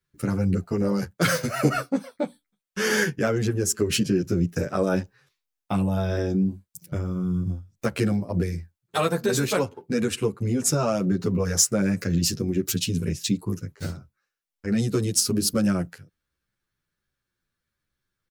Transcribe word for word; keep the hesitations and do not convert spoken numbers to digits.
Praven dokonale. Já vím, že mě zkoušíte, že to víte, ale, ale uh, tak jenom, aby ale tak to nedošlo, nedošlo k mýlce a aby to bylo jasné, každý si to může přečíst v rejstříku, tak, tak není to nic, co bychom nějak